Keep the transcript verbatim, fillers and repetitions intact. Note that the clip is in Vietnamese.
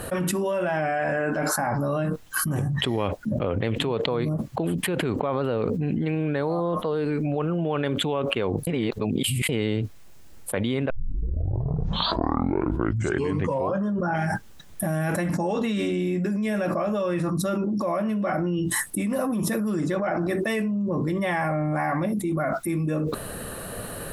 Nem chua là đặc sản rồi. Nem chua, ở nem chua tôi cũng chưa thử qua bao giờ. Nhưng nếu tôi muốn mua nem chua kiểu thế thì đồng ý thì phải đi đến đâu? Phải chạy đến thành phố. Nhưng mà à, thành phố thì đương nhiên là có rồi, Sầm Sơn cũng có, nhưng bạn tí nữa mình sẽ gửi cho bạn cái tên của cái nhà làm ấy thì bạn tìm được